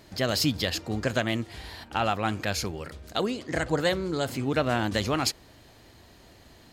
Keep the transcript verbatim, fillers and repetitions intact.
ja de Sitges, concretament a la Blanca Subur. Avui recordem la figura de, de Joan Escalada,